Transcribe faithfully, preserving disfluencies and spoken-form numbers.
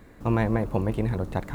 ไม่ไม่ผมไม่กินอาหารรสจัดครับ